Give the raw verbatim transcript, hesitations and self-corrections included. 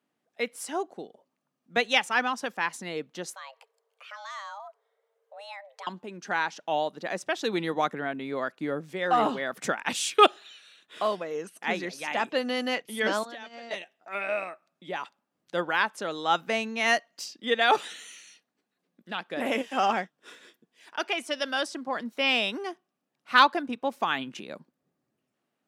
It's so cool. But yes, I'm also fascinated, just like, hello, we are dumping trash all the time. Especially when you're walking around New York, you're very oh. aware of trash. Always. Because you're aye, stepping aye. in it, you're smelling stepping it. it. Uh, yeah. The rats are loving it, you know? Not good. They are. Okay, so the most important thing, how can people find you?